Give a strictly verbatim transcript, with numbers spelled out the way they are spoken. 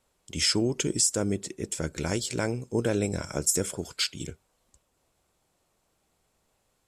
Die Schote ist damit etwa gleich lang oder länger als der Fruchtstiel.